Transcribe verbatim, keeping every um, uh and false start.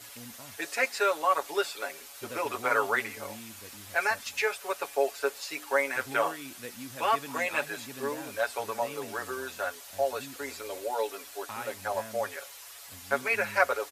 It takes a lot of listening to build a better radio, and that's just what the folks at Sea Crane have done. Bob Crane and his crew, nestled among the rivers and tallest trees in the world in Fortuna, California, have made a habit of